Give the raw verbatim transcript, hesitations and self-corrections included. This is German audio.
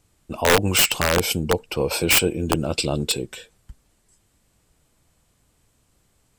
Augenstreifen-Doktorfische in den Atlantik.